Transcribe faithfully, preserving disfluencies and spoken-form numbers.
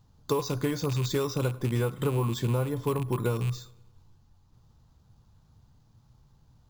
Todos aquellos asociados a la actividad revolucionaria fueron purgados.